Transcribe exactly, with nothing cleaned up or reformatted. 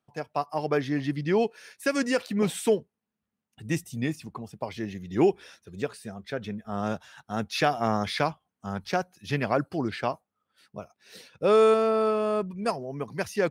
par arobase G L G vidéo. Ça veut dire qu'ils me sont destinés. Si vous commencez par G L G vidéo, ça veut dire que c'est un chat, un, un chat, un chat, un chat général pour le chat. Voilà. Euh, merci à